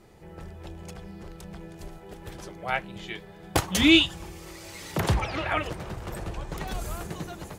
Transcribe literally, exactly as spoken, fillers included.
Some wacky shit. Yeet!